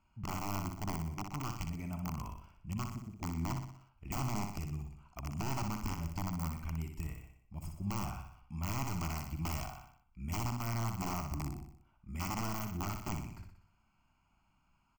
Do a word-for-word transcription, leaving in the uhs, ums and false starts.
Ndawari kwenu gukora kinegena muno ni mafuku kuyu rĩu gĩkeno abo mothe matana monekanĩte mafuku maya marenda marangi maya mena marangi wa blue mena marangi wa pink